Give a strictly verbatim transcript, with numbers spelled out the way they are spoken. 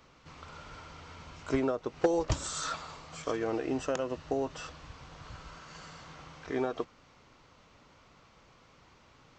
Clean out the ports. Show you on the inside of the port. Clean out the